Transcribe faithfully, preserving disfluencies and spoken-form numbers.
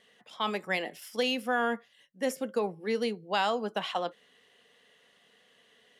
pomegranate flavor. This would go really well with the jalapeno.